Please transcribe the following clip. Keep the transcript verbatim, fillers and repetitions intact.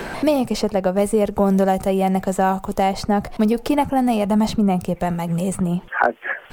Melyek esetleg a vezérgondolatai ennek az alkotásnak? Mondjuk kinek lenne érdemes mindenképpen megnézni? Hát